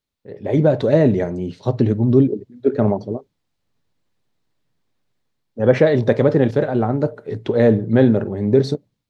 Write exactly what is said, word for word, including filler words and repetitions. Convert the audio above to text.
لعيبه تقال يعني في خط الهجوم، دول الاثنين دول كانوا مع صلاح. يا باشا انت كباتن الفرقه اللي عندك التقال ميلنر وهندرسون